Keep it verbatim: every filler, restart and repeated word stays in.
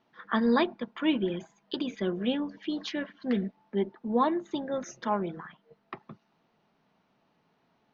Unlike the previous, it is a real feature film with one single storyline.